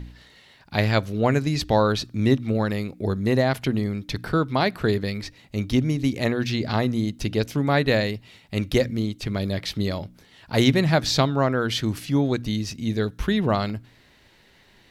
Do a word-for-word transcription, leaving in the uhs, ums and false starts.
I have one of these bars mid-morning or mid-afternoon to curb my cravings and give me the energy I need to get through my day and get me to my next meal. I even have some runners who fuel with these either pre-run